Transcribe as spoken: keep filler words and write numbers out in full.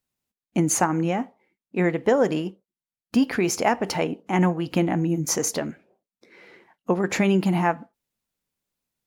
insomnia, irritability, decreased appetite, and a weakened immune system. Overtraining can have